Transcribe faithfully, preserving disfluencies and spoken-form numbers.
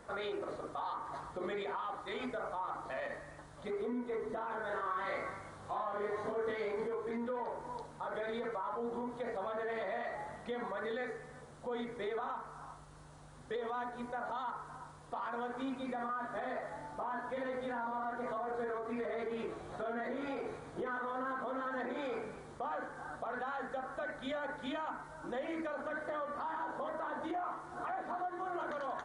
अमीन रसूलुल्लाह। तो मेरी आपसे यही दरख्वास्त है कि इनके जाल में ना आए, और ये छोटे इंजो पिंजो अगर ये बाबू धूप के समझ रहे हैं कि मजलिस कोई बेवा बेवा की तरह पार्वती की जमात है, बात केले की रामावा की खबर पे रोती रहेगी, तो नहीं, यहाँ रोना धोना नहीं, बस बर्दाश्त जब तक किया किया, नहीं कर सकते उठाया छोटा दिया, अरे समझ बोल ना करो।